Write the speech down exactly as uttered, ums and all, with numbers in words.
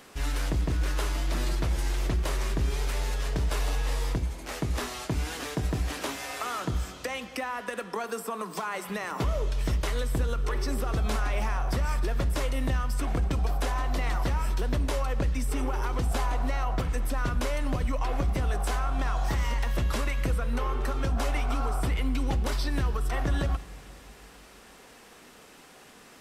That the brothers on the rise now. Woo! Endless celebrations all in my house. Yeah. Levitating now, I'm super duper fly now. Yeah. London boy, but D C where I reside now. Put the time in while you always yelling time out. And if you quit it, cause I know I'm coming with it. You were sitting, you were wishing I was handling my